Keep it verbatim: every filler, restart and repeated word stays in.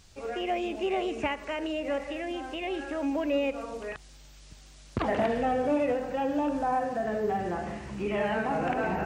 Tiroy, tiroy, sácame, tiroy, tiroy, son bonet. La la la la la la la la la la.